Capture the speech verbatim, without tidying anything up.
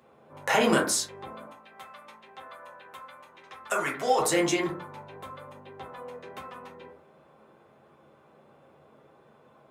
Payments. A rewards engine.